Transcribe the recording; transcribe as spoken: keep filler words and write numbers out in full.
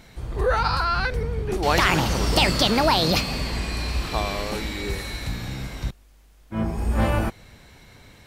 Run! Why Darn it, they're getting away. Oh, yeah.